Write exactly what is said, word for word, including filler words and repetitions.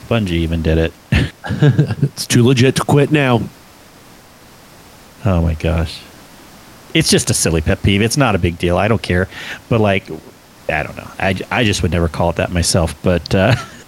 Bungie even did it. It's too legit to quit now. Oh my gosh. It's just a silly pet peeve. It's not a big deal. I don't care. But like, I don't know. I, I just would never call it that myself. But uh,